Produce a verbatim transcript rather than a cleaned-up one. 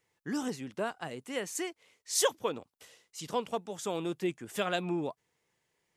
Le résultat a été assez surprenant. Si trente-trois pour cent ont noté que faire l'amour